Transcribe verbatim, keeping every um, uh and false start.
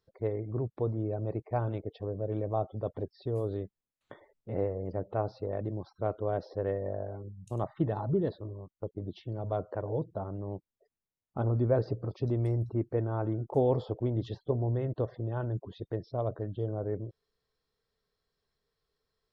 che il gruppo di americani che ci aveva rilevato da preziosi eh, in realtà si è dimostrato essere eh, non affidabile, sono stati vicini alla bancarotta, hanno, hanno diversi procedimenti penali in corso, quindi c'è stato un momento a fine anno in cui si pensava che il Genoa